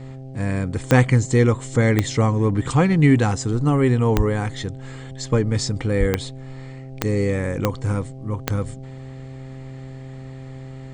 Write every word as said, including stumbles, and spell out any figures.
Um, the Fechins, they look fairly strong, although we kind of knew that, so there's not really an overreaction. Despite missing players, they uh, look to have look to have